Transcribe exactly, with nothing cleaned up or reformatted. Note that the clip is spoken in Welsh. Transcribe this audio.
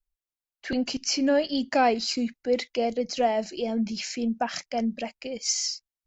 Dwi'n cytuno i gau llwybr ger y dref i amddiffyn bachgen bregus.